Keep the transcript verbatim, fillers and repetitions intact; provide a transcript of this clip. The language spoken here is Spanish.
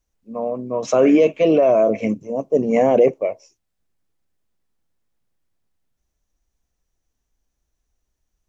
No, no sabía que la Argentina tenía arepas.